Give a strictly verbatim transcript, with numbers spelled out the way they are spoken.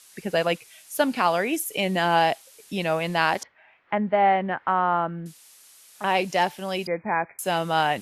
because I like some calories in, uh, you know, in that. And then um, I definitely did pack some uh,